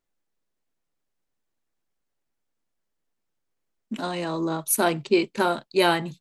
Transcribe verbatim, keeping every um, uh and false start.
Ay Allah'ım, sanki ta yani